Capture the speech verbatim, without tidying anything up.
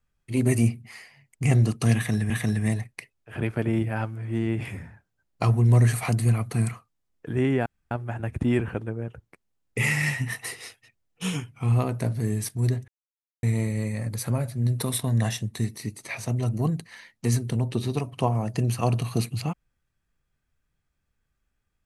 غريبة دي. جامد الطايرة، خلي بالك خلي بالك. غريبة ليه يا عم، في ايه؟ أول مرة أشوف حد بيلعب طايرة. ليه يا عم، احنا كتير خلي بالك. اه طب اسمه ده. آه أنا سمعت إن أنت أصلا عشان ت- ت- تتحسب لك بوند لازم تنط تضرب وتقع تلمس أرض الخصم، صح؟